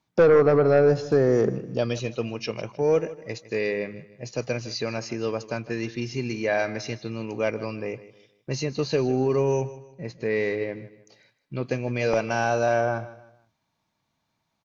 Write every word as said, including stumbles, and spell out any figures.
Pero la verdad, este, ya me siento mucho mejor. Este, esta transición ha sido bastante difícil y ya me siento en un lugar donde me siento seguro, este, no tengo miedo a nada.